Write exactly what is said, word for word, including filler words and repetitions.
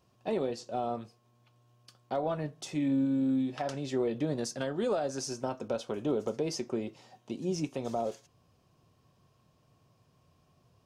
Anyways, um, I wanted to have an easier way of doing this, and I realize this is not the best way to do it, but basically the easy thing about